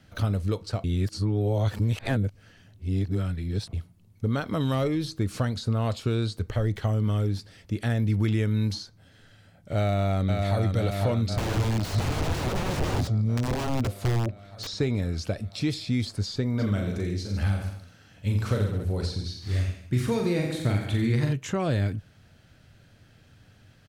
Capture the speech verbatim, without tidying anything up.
kind of looked up. The Matt Monroes, the Frank Sinatras, the Perry Comos, the Andy Williams, um, uh, Harry Belafonte, uh, some wonderful singers that just used to sing the melodies and have incredible voices. Yeah. Before the X Factor, you had a tryout.